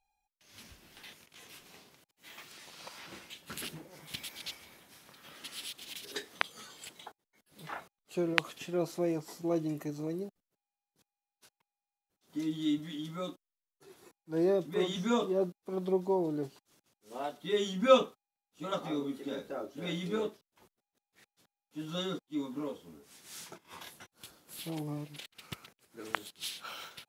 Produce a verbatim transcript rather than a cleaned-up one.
Че, Леха вчера своей сладенькой звонил? Тебе ебет. Да я про, я про другого, Леха. А тебе ебет? Еще раз его выпускай. Тебе ебет? Ты задаешь такие вопросы. Ну ладно.